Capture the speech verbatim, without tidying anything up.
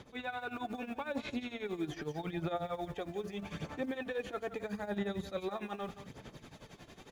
ya Lubumbashi shughuli za uchaguzi zimeendeshwa katika hali ya usalama na